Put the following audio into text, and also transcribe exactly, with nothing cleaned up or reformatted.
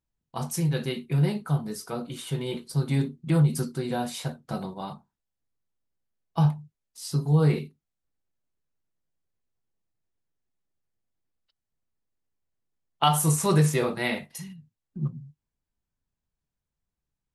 暑いんだって、よねんかんですか一緒に、その寮、寮にずっといらっしゃったのは。あ、すごい。あ、そ、そうですよね。うん